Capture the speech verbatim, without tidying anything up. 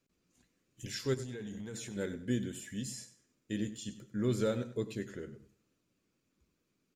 Il choisit la Ligue nationale B de Suisse et l'équipe Lausanne Hockey Club.